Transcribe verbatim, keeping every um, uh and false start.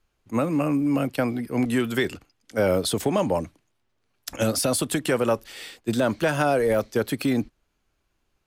Men man, man kan, om Gud vill, eh, så får man barn. Eh, sen så tycker jag väl att det lämpliga här är att jag tycker inte